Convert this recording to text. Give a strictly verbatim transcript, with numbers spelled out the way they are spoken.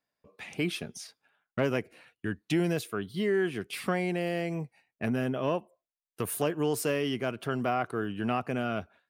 patience, right? Like you're doing this for years, you're training, and then, oh, the flight rules say you got to turn back or you're not going to